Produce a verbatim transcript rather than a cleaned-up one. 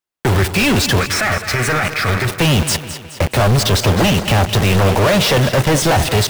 refused to accept his electoral defeat. It comes just a week after the inauguration of his leftist